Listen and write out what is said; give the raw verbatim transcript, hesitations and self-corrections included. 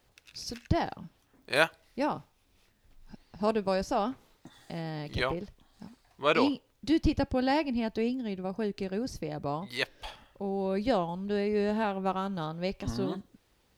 Så där. Ja. Ja. Hörde vad jag sa? Eh, Kapil? Ja. Ja. Vadå? In- du tittar på lägenhet och Ingrid var sjuk i rosfeber. Japp. Och Jörn, du är ju här varannan vecka mm. så